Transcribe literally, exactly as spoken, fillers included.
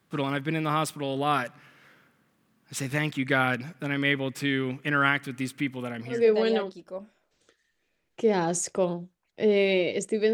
and I've been in the hospital a lot, I say, thank you, God, that I'm able to interact with these people that I'm here. Okay, bueno. Qué asco. Eh, estoy